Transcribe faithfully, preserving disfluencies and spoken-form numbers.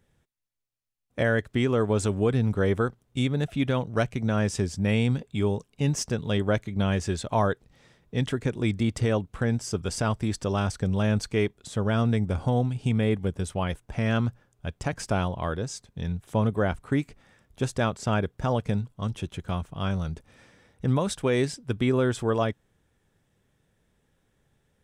Eric Beeler was a wood engraver. Even if you don't recognize his name, you'll instantly recognize his art. Intricately detailed prints of the southeast Alaskan landscape surrounding the home he made with his wife Pam, a textile artist, in Phonograph Creek, just outside of Pelican on Chichagof Island. In most ways, the Beelers were like